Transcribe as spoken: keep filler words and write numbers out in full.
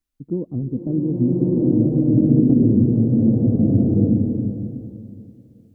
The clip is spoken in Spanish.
Aunque tal vez no.